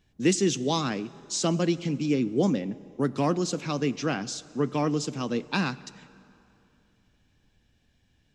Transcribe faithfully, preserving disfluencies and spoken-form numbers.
This is why somebody can be a woman regardless of how they dress, regardless of how they act,